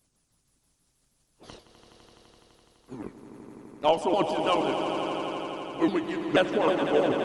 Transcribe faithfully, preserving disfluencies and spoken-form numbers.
I also want you to know that when we get, that's one of the